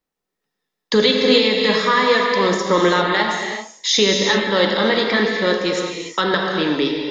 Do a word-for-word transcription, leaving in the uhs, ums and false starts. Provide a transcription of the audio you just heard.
To recreate the higher tones from Loveless, she has employed American flautist Anna Quimby.